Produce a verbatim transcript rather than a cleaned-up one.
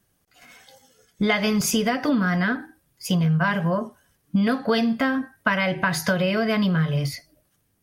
La densidad humana, sin embargo, no cuenta para el pastoreo de animales.